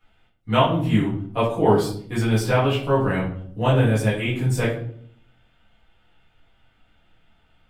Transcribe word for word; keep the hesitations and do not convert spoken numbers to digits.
Mountain View, of course, is an established program, one that has had eight consecutive